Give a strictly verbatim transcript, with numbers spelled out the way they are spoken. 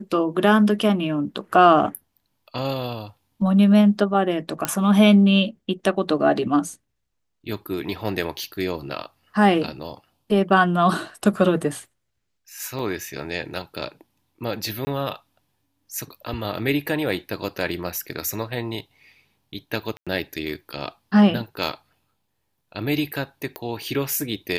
あと、グランドキャニオンとか、ああ、モニュメントバレーとか、その辺に行ったことがあります。よく日本でも聞くような、はい。あの、定番のところです。そうですよね。なんか、まあ自分は、そ、あ、まあアメリカには行ったことありますけど、その辺に行ったことないというか、はい。なんか、アメリカってこう広すぎて